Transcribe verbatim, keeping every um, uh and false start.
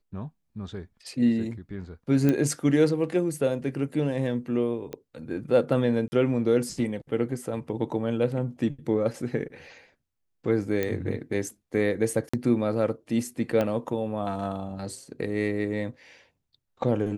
¿no? No sé, ¿usted Sí, qué piensa? pues e- es curioso porque justamente creo que un ejemplo de- da- también dentro del mundo del cine, pero que está un poco como en las antípodas de, pues de, de, Ujú, de este, de esta actitud más artística, ¿no? Como más, eh, ¿cuál es